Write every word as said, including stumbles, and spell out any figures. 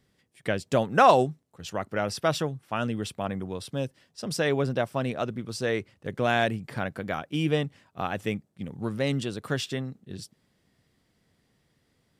If you guys don't know, Chris Rock put out a special, finally responding to Will Smith. Some say it wasn't that funny. Other people say they're glad he kind of got even. Uh, I think, you know, revenge as a Christian is